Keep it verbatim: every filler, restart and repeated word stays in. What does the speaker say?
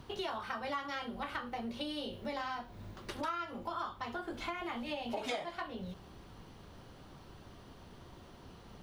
ไม่เกี่ยวค่ะเวลางานหนูก็ทำเต็มที่เวลาว่างหนูก็ออกไปก็คือแค่นั้นเองแค่ก็ทำอย่างนี้